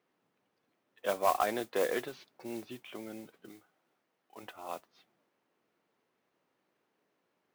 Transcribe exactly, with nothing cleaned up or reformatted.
Er war eine der ältesten Siedlungen im Unterharz.